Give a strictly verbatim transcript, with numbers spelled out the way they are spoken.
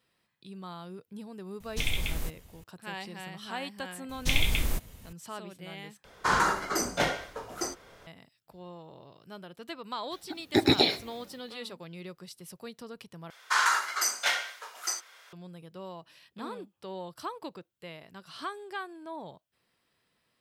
今日本でも Uber Eats とかでこう活躍してるその配達のね、あのサービスなんですけど、えー、こうなんだろう、例えばまあお家にいてさそのお家の住所を入力してそこに届けてもらうと思うんだけど、なんと韓国ってなんか半岸の